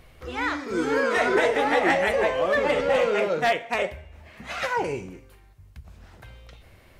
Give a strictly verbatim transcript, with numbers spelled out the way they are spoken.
Yeah. Hey, hey, hey, hey, hey, hey, hey, hey, hey, hey, hey.